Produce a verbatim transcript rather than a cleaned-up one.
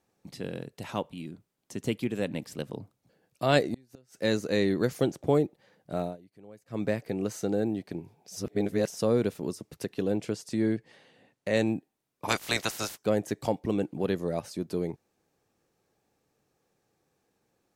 to to help you, to take you to that next level? I use this as a reference point. Uh, you can always come back and listen in. You can submit an episode if it was a particular interest to you. And hopefully this is going to complement whatever else you're doing.